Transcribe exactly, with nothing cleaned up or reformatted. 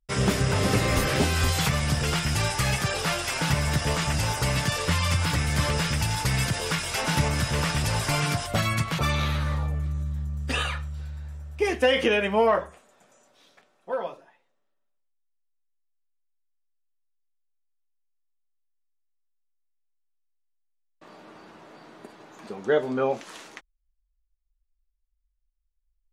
Can't take it anymore. Where was I? Don't gravel mill.